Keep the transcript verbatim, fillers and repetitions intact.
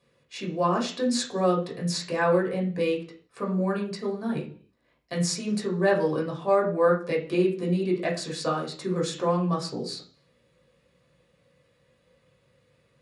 She washed and scrubbed and scoured and baked from morning till night, and seemed to revel in the hard work that gave the needed exercise to her strong muscles.